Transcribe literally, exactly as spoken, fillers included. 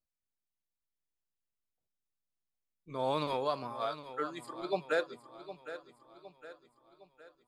No, no, vamos a ver, no, el uniforme completo, uniforme completo, uniforme completo, uniforme completo.